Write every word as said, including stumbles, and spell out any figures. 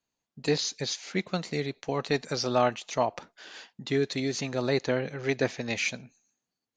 This is frequently reported as a large drop, due to using a later redefinition.